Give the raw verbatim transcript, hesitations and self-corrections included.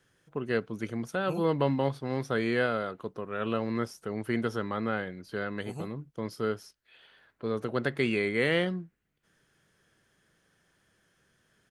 porque pues dijimos, ah, Ujú, pues vamos, vamos ahí a cotorrearla un, este, un fin de semana en Ciudad de México, ujú. ¿no? Entonces, pues date cuenta que llegué.